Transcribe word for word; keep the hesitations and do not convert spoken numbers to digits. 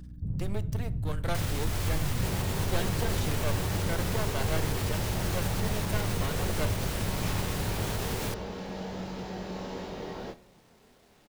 Dmitry Kondratyev यांनी त्यांच्या शिल्पावर चढत्या गाडारीच्या पश्चिमेचा मानव करतात.